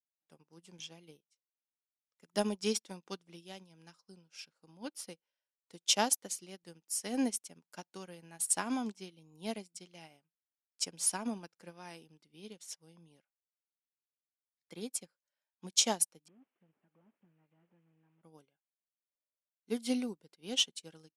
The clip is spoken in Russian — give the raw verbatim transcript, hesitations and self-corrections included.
потом будем жалеть. Когда мы действуем под влиянием нахлынувших эмоций, то часто следуем ценностям, которые на самом деле не разделяем, тем самым открывая им двери в свой мир. В-третьих, мы часто действуем согласно навязанной нам роли. Люди любят вешать ярлыки